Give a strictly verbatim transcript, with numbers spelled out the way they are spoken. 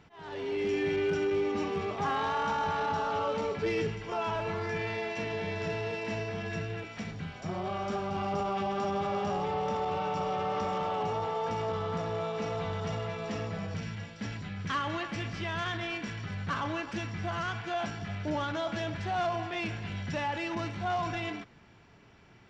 One of them told me that he was holding